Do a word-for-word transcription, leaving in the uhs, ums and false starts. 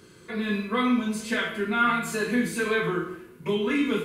And in Romans chapter nine said, whosoever believeth